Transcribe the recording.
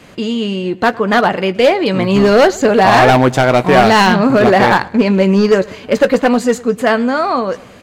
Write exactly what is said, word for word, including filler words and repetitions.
y Paco Navarrete, bienvenidos, hola. Hola, muchas gracias. Hola, hola, bienvenidos. Esto que estamos escuchando